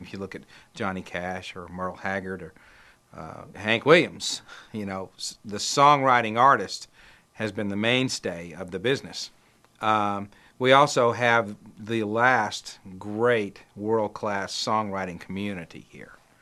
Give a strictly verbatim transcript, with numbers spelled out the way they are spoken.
If you look at Johnny Cash or Merle Haggard or uh, Hank Williams, you know, the songwriting artist has been the mainstay of the business. Um, we also have the last great world-class songwriting community here.